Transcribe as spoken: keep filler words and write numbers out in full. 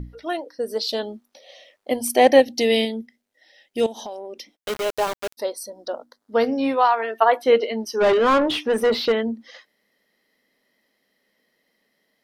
plank position instead of doing your hold in your downward facing dog. When you are invited into a lunge position,